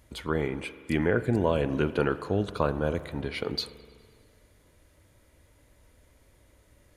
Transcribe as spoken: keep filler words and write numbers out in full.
its range, the American lion lived under cold climatic conditions.